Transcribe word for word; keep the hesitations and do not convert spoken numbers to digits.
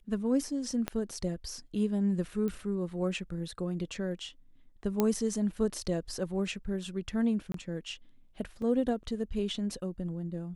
The voices and footsteps, even the frou-frou of worshippers going to church, the voices and footsteps of worshippers returning from church, had floated up to the patient's open window.